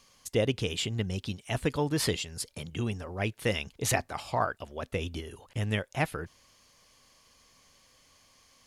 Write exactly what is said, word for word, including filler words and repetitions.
His dedication to making ethical decisions and doing the right thing is at the heart of what they do, and their effort